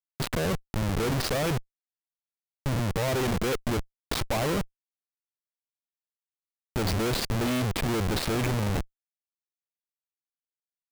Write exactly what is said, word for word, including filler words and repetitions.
car on the ready side, body in a bit with Spire. Does this lead to a decision